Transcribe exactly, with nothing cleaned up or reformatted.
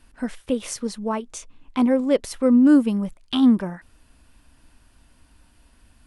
Her face was white, and her lips were moving with anger.